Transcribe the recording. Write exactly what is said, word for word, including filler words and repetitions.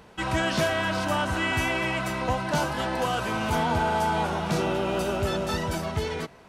Que j'ai choisi aux quatre coins du monde.